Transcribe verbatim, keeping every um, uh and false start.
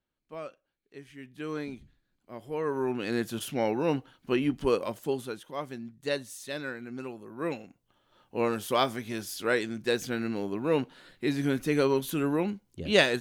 But if you're doing a horror room and it's a small room, but you put a full-size coffin dead center in the middle of the room, or an esophagus right in the dead center in the middle of the room, is it going to take up most of the room? Yes. Yeah, it's